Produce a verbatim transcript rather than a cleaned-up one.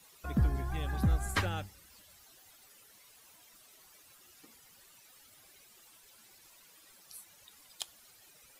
Który nie można zostawić.